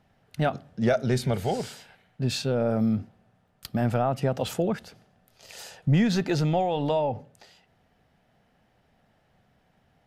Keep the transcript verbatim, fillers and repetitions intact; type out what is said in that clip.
Ja. Ja, lees maar voor. Dus uh, mijn verhaaltje gaat als volgt. Music is a moral law.